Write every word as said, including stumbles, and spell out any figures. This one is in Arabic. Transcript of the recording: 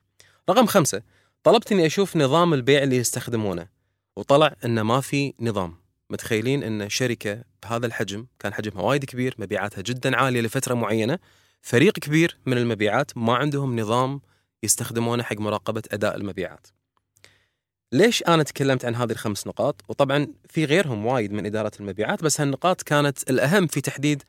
رقم خمسة، طلبت إني أشوف نظام البيع اللي يستخدمونه، وطلع إنه ما في نظام. متخيلين إن شركة بهذا الحجم، كان حجمها وايد كبير، مبيعاتها جدا عالية لفترة معينة، فريق كبير من المبيعات ما عندهم نظام يستخدمونه حق مراقبة أداء المبيعات. ليش أنا تكلمت عن هذه الخمس نقاط؟ وطبعا في غيرهم وايد من إدارة المبيعات، بس هالنقاط كانت الأهم في تحديد